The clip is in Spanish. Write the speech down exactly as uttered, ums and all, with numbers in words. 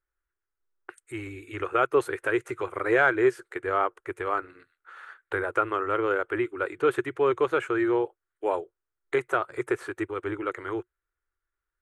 Y, y los datos estadísticos reales que te va, que te van relatando a lo largo de la película y todo ese tipo de cosas, yo digo, wow, esta, este es ese tipo de película que me gusta.